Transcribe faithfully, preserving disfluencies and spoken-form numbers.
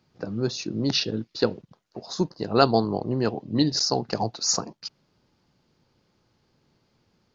est à Monsieur Michel Piron, pour soutenir l'amendement numéro mille cent quarante-cinq.